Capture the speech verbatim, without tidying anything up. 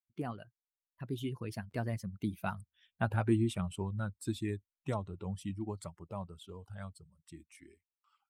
掉了，他必须回想掉在什么地方。那他必须想说，那这些掉的东西如果找不到的时候，他要怎么解决？